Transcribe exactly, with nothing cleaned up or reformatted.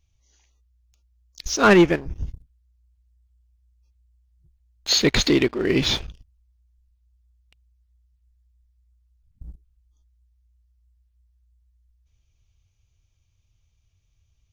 It's not even sixty degrees.